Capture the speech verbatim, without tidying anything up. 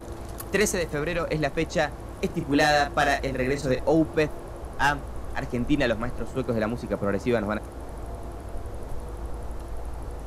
trece de febrero es la fecha estipulada para el regreso de Opeth a Argentina. Los maestros suecos de la música progresiva nos van a